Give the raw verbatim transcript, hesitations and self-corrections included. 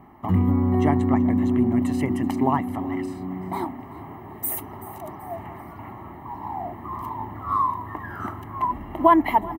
Judge Blackburn has been known to sentence life for less. No. One pebble.